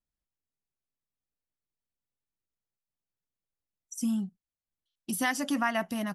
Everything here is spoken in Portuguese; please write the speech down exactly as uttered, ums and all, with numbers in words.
Sim. E você acha que vale a pena